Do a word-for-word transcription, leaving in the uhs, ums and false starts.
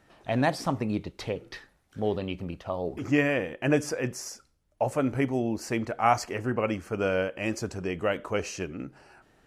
And that's something you detect more than you can be told. Yeah, and it's it's often people seem to ask everybody for the answer to their great question.